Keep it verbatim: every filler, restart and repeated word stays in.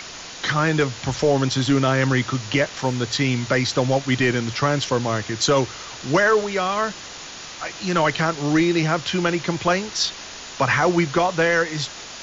kind of performances Unai Emery could get from the team based on what we did in the transfer market. So where we are, I, you know, I can't really have too many complaints, but how we've got there is